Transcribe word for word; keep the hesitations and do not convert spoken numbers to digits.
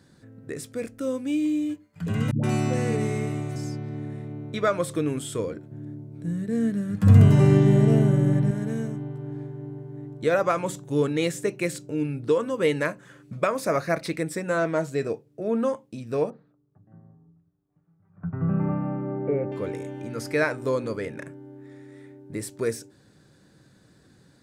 Despertó mi interés. Y vamos con un sol. Y ahora vamos con este que es un do novena. Vamos a bajar, chéquense, nada más dedo uno y dos. École. Y nos queda do novena. Después